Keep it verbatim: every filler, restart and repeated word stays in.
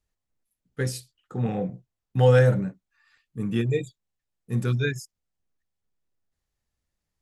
pues, como moderna, ¿me entiendes? Entonces,